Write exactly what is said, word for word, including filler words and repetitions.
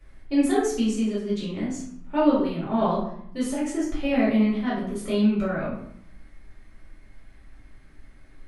In some species of the genus, probably in all, the sexes pair and inhabit the same burrow.